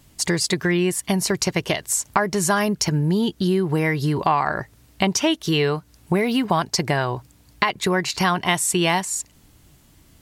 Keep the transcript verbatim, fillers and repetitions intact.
master's degrees and certificates are designed to meet you where you are and take you where you want to go. At Georgetown S C S,